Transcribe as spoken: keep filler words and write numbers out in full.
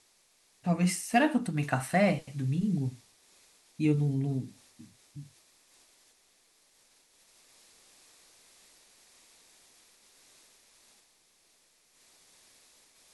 Talvez. Será que eu tomei café domingo? E eu não, não-